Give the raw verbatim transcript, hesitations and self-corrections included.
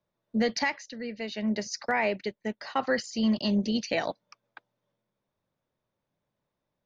The text revision described the cover scene in detail.